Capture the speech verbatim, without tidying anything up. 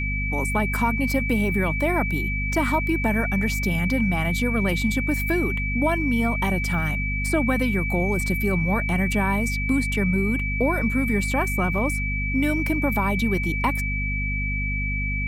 like cognitive behavioral therapy to help you better understand and manage your relationship with food, one meal at a time. So whether your goal is to feel more energized, boost your mood, or improve your stress levels, Noom can provide you with the X